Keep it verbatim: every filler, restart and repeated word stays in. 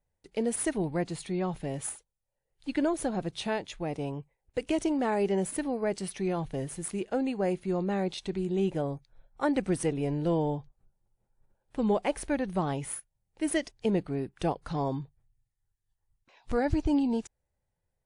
in a civil registry office. You can also have a church wedding, but getting married in a civil registry office is the only way for your marriage to be legal under Brazilian law. For more expert advice, visit imagroup dot com. For everything you need